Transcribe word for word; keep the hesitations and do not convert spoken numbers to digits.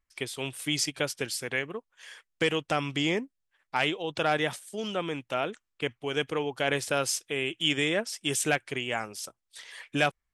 que son físicas del cerebro, pero también hay otra área fundamental que puede provocar estas eh, ideas y es la crianza. La